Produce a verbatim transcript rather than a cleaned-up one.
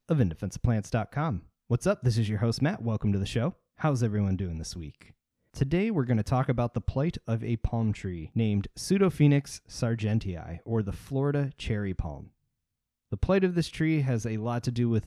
of indefensive plants dot com. What's up? This is your host, Matt. Welcome to the show. How's everyone doing this week? Today, we're going to talk about the plight of a palm tree named Pseudophoenix sargentii, or the Florida cherry palm. The plight of this tree has a lot to do with